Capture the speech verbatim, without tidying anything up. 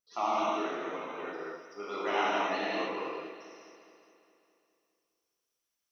common during the winter, with around